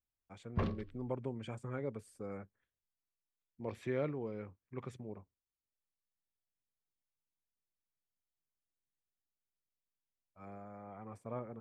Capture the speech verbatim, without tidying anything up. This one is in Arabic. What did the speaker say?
عشان الاتنين برضو مش احسن حاجه، بس آه، مارسيال ولوكاس مورا. آه انا صراحه